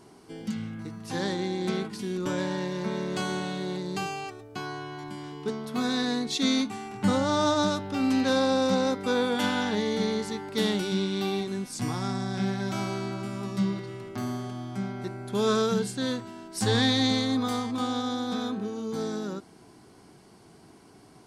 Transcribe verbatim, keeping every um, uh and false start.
it takes away. But when she opened up her eyes again and smiled, it was the same old mom who